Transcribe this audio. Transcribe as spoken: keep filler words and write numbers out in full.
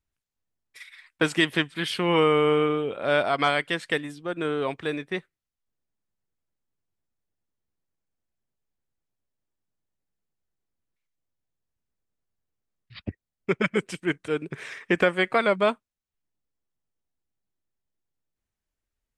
Parce qu'il fait plus chaud euh, à à Marrakech qu'à Lisbonne euh, en plein été. Tu m'étonnes. Et t'as fait quoi là-bas?